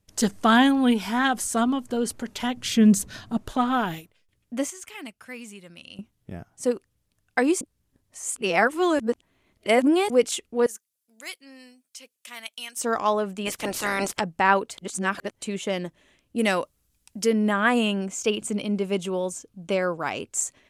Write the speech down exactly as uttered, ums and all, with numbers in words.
to finally have some of those protections applied. This is kind of crazy to me. Yeah. So are you which was written to kind of answer all of these concerns about the Constitution, you know, denying states and individuals their rights.